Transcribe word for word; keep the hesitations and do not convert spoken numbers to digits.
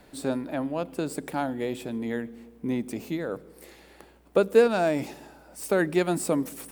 And, and what does the congregation need, need to hear? But then I started giving some